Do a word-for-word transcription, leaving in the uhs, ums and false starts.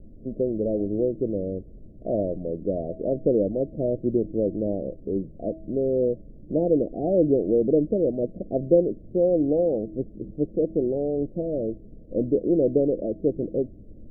thing that I was working on. Oh my gosh, I'm telling you, my confidence right now is, uh, man, not in an arrogant way, but I'm telling you, my, I've done it so long, for, for such a long time, and, you know, done it at such an ex